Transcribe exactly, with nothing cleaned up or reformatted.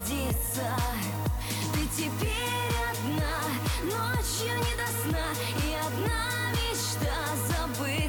Ты теперь одна, ночью не до сна, и одна мечта забыть.